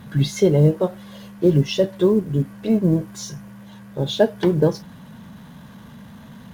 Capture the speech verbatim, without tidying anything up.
plus célèbre est le château de Pillnitz, un château d'inspiration